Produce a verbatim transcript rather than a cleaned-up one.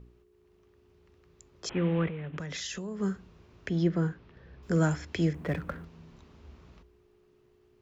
Теория большого пива Главпивторг.